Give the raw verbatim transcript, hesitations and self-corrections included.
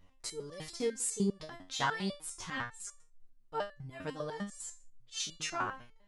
To lift him seemed a giant's task, but nevertheless she tried.